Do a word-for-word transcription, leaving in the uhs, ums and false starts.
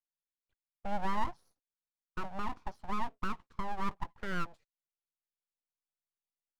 He rose and made his way back toward the pond.